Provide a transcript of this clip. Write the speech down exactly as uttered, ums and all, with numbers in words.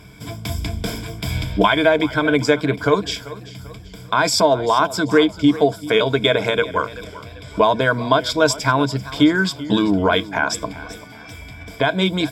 Why did I become an executive coach? I saw lots of great people fail to get ahead at work, while their much less talented peers blew right past them. That made me